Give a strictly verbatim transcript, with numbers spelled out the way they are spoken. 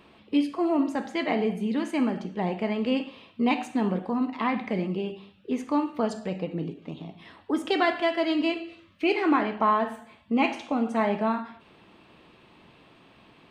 इसको हम सबसे पहले ज़ीरो से मल्टीप्लाई करेंगे, नेक्स्ट नंबर को हम ऐड करेंगे, इसको हम फर्स्ट ब्रैकेट में लिखते हैं। उसके बाद क्या करेंगे, फिर हमारे पास नेक्स्ट कौन सा आएगा,